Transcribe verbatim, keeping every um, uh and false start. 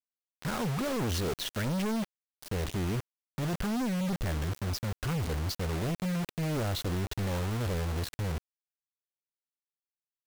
"How goes it, stranger?" said he, with a tone of independence and some confidence that awakened my curiosity to know a little of his kin.